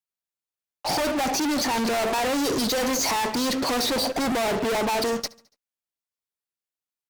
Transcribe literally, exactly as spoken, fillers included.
خود و تیمتان را برای ایجاد تغییر پاسخگو بار بیاورید.